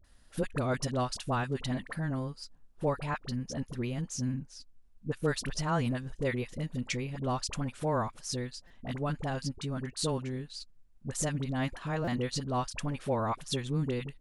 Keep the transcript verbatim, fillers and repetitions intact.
Foot Guards had lost five lieutenant colonels, four captains, and three ensigns. The first Battalion of the thirtieth Infantry had lost twenty-four officers and one thousand two hundred soldiers. The seventy-ninth Highlanders had lost twenty-four officers wounded,